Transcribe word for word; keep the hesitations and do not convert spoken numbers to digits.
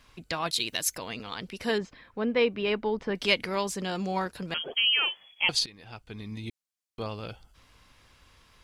dodgy that's going on, because wouldn't they be able to get girls in a more conventional... I've seen it happen in the U S as well, though.